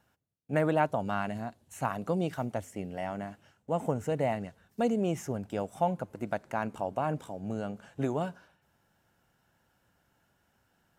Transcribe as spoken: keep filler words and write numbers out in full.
ในเวลาต่อมานะฮะศาลก็มีคำตัดสินแล้วนะว่าคนเสื้อแดงเนี่ยไม่ได้มีส่วนเกี่ยวข้องกับปฏิบัติการเผาบ้านเผาเมืองหรือว่า